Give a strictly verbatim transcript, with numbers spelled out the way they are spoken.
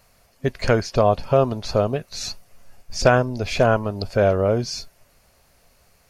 It co-starred Herman's Hermits, Sam the Sham and the Pharaohs.